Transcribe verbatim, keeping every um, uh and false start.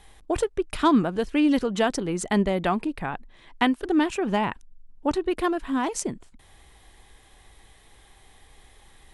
What had become of the three little Jutterlys and their donkey cart? And for the matter of that, what had become of Hyacinth?